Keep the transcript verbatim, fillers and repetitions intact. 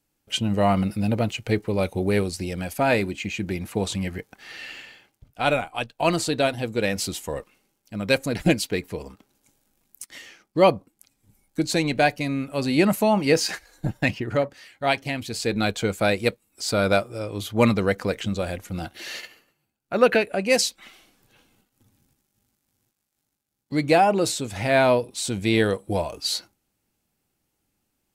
environment, and then a bunch of people were like, well, where was the M F A, which you should be enforcing every... I don't know. I honestly don't have good answers for it, and I definitely don't speak for them. Rob, good seeing you back in Aussie uniform. Yes, thank you, Rob. All right, Cam's just said no two F A. Yep, so that, that was one of the recollections I had from that. Uh, look, I, I guess regardless of how severe it was,